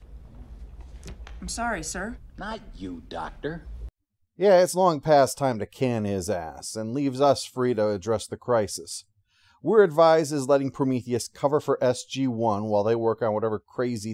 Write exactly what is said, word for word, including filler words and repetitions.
I'm sorry, sir. Not you, Doctor. Yeah, it's long past time to can his ass, and leaves us free to address the crisis. We're advised is letting Prometheus cover for S G one while they work on whatever crazy